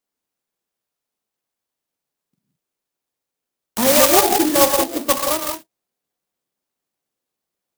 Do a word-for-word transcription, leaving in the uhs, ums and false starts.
هو ممكن لو كنت فكرت